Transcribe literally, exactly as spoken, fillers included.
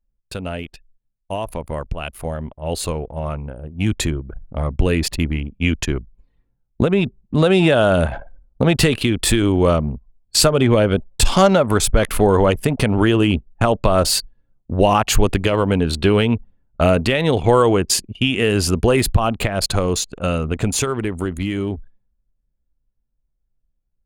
tonight off of our platform, also on uh, YouTube, uh, Blaze T V YouTube. Let me let me uh, let me take you to um, somebody who I have a ton of respect for, who I think can really help us watch what the government is doing. Uh, Daniel Horowitz, he is the Blaze podcast host, uh, the Conservative Review.